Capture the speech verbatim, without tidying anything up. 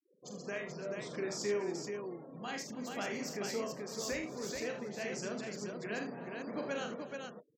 uns dez anos, cresceu mais que muitos países, cresceu cem por cento em dez anos, que é muito grande.